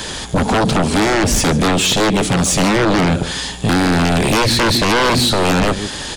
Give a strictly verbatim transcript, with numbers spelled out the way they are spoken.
uma controvérsia, Deus chega e fala assim, olha, é, isso, isso, isso, e aí